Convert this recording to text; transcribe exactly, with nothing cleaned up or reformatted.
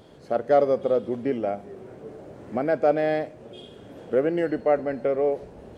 ಸರ್ಕಾರದ ಹತ್ರ ದುಡ್ಡಿಲ್ಲ. ಮೊನ್ನೆ ತಾನೇ ರೆವಿನ್ಯೂ ಡಿಪಾರ್ಟ್ಮೆಂಟರು